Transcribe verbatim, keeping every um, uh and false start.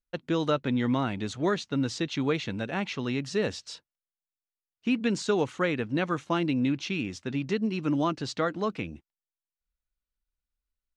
that build-up in your mind is worse than the situation that actually exists. He'd been so afraid of never finding new cheese that he didn't even want to start looking.